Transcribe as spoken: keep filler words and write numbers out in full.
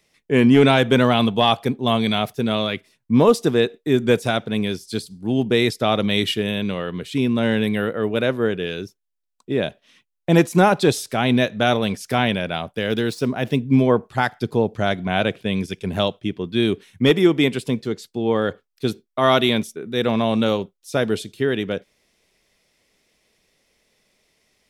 and you and I have been around the block long enough to know, like, most of it is, that's happening is just rule-based automation or machine learning or, or whatever it is. Yeah. And it's not just Skynet battling Skynet out there. There's some, I think, more practical, pragmatic things that can help people do. Maybe it would be interesting to explore, because our audience, they don't all know cybersecurity, but